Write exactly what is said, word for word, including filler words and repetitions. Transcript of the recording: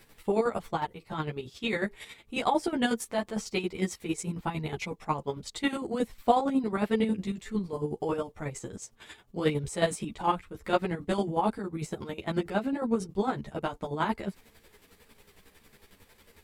for a flat economy here. He also notes that the state is facing financial problems too, with falling revenue due to low oil prices. Williams says he talked with Governor Bill Walker recently, and the governor was blunt about the lack of